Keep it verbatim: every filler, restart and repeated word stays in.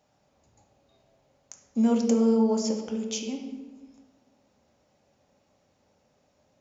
мертвые осы включи